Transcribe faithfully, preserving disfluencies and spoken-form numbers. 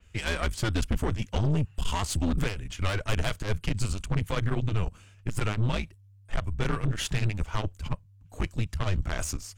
I've said this before, the only possible advantage, and I'd, I'd have to have kids as a twenty-five-year-old to know, is that I might have a better understanding of how t- quickly time passes.